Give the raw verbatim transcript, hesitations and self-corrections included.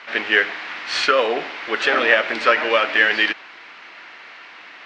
in here. So what generally happens, I go out there and they